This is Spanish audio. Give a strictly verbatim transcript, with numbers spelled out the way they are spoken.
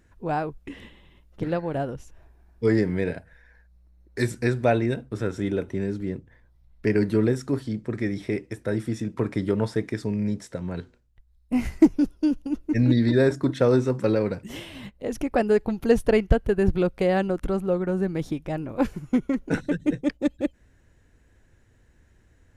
Wow, qué elaborados. Oye, mira, es, es válida, o sea, sí, la tienes bien, pero yo la escogí porque dije, está difícil porque yo no sé qué es un nixtamal. En mi vida he escuchado esa palabra. Es que cuando cumples treinta te desbloquean otros logros de mexicano.